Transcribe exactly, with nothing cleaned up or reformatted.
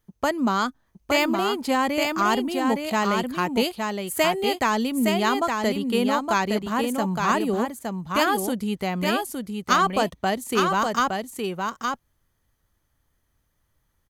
પણ માં, તેમણે જ્યારે આર્મી મુખ્યાલય ખાતે સૈન્ય તાલીમ નિયામક તરીકેનો કાર્યભાર સંભાળ્યો, ત્યાં સુધી તેમણે આ પદ પર સેવા આપી.